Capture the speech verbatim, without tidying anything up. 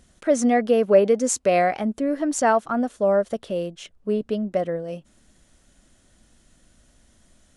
Prisoner gave way to despair and threw himself on the floor of the cage, weeping bitterly.